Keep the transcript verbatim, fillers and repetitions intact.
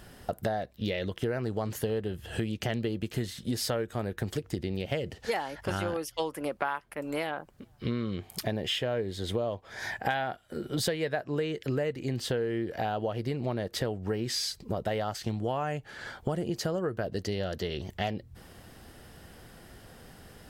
that, yeah, look, you're only one third of who you can be because you're so kind of conflicted in your head. Yeah, because uh, you're always holding it back, and yeah. Mm, and it shows as well. Uh, so, yeah, that le- led into uh, why he didn't want to tell Reese. Like, they asked him, why, why don't you tell her about the D I D? And